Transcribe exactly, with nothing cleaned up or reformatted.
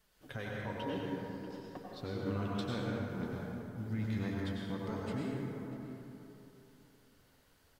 K potted. So when I turn, reconnect my battery.